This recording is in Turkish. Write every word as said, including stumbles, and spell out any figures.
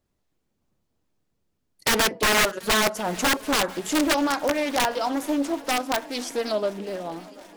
Evet doğru zaten çok farklı. Çünkü onlar oraya geldi ama senin çok daha farklı işlerin olabilir o an.